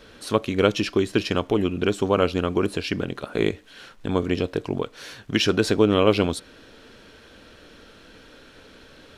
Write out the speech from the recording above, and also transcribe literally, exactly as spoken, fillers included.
svaki igračić koji istrči na polju u dresu Varaždina, Gorice, Šibenika. Ej, nemoj vriđati te klubove. Više od deset godina lažemo